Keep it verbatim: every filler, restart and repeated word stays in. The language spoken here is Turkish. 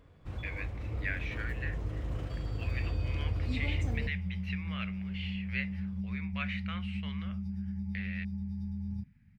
Evet ya şöyle, oyunda on altı çeşit bir de bitim varmış ve oyun baştan sona e,